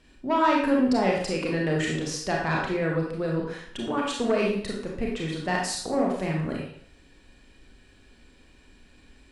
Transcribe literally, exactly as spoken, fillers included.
Why couldn't I have taken a notion to step out here with Will to watch the way he took the pictures of that squirrel family?